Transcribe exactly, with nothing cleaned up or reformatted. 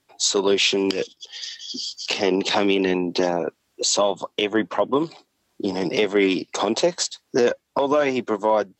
solution that can come in and uh, solve every problem, you know, in every context. The, although he provide